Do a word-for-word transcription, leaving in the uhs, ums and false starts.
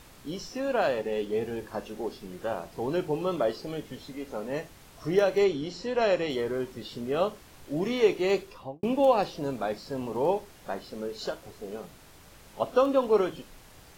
이스라엘의 예를 가지고 오십니다. 오늘 본문 말씀을 주시기 전에 구약의 이스라엘의 예를 드시며 우리에게 경고하시는 말씀으로 말씀을 시작하세요. 어떤 경고를 주,